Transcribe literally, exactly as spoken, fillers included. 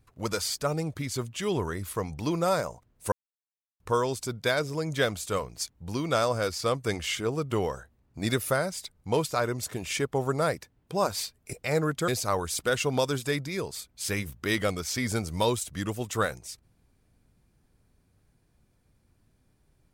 with a stunning piece of jewelry from Blue Nile. From pearls to dazzling gemstones, Blue Nile has something she'll adore. Need it fast? Most items can ship overnight. Plus, and return is our special Mother's Day deals. Save big on the season's most beautiful trends.